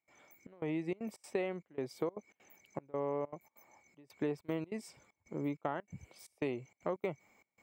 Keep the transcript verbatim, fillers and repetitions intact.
No, is in same place, so the displacement is we can't say. Okay.